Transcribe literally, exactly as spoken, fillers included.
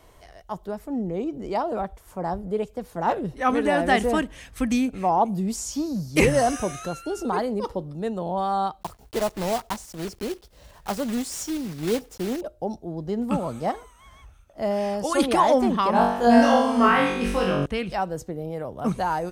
At du er fornøyd. Jeg hadde vært flau, direkte flau. Ja, men det er jo derfor. Fordi... Hva du sier i den podcasten som er inne i podden min nå, akkurat nå, as we speak. Altså, du sier ting om Odin Våge. Eh, og ikke om ham, at, uh, men om meg i forhold til. Ja, det spiller ingen rolle. Det er jo